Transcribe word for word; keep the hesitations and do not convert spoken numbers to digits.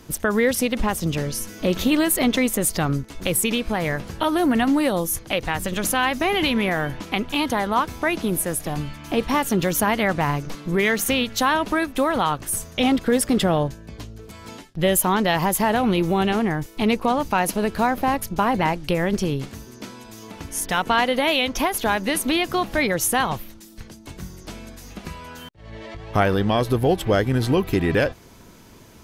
For rear-seated passengers, a keyless entry system, a C D player, aluminum wheels, a passenger side vanity mirror, an anti-lock braking system, a passenger side airbag, rear seat child-proof door locks, and cruise control. This Honda has had only one owner, and it qualifies for the Carfax buyback guarantee. Stop by today and test drive this vehicle for yourself. Hiley Mazda Volkswagen is located at